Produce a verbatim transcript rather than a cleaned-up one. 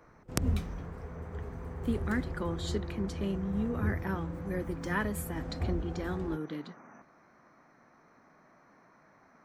The article should contain U R L where the dataset can be downloaded.